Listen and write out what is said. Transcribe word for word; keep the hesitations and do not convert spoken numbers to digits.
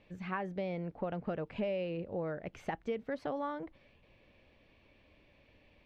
has been quote unquote okay or accepted for so long.